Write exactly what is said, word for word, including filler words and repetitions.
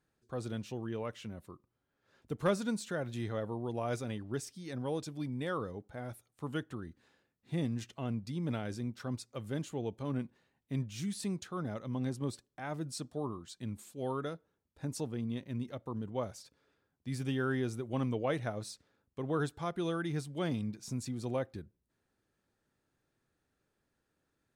presidential re-election effort. The president's strategy, however, relies on a risky and relatively narrow path for victory, hinged on demonizing Trump's eventual opponent and juicing turnout among his most avid supporters in Florida, Pennsylvania, and the upper Midwest. These are the areas that won him the White House, but where his popularity has waned since he was elected.